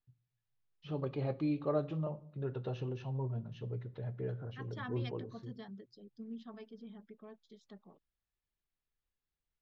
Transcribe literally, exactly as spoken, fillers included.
সবাইকে হ্যাপি করার জন্য, কিন্তু এটা তো আসলে সম্ভব হয় না, সবাইকে তো হ্যাপি রাখা আসলে আচ্ছা, আমি ভুল একটা পলিসি। কথা জানতে চাই, তুমি সবাইকে যে হ্যাপি করার চেষ্টা করো,